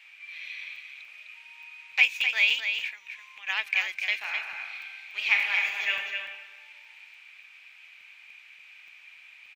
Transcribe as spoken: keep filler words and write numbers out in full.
Basically, from what I've gathered so far, we have like a little